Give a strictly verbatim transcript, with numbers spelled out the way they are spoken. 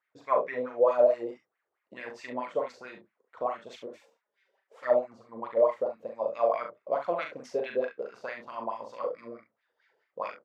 it's not being wily, you know, too much. Obviously, kind of just with friends and my girlfriend, thing like that. I, I kind of considered it, but at the same time, I was like, mm, like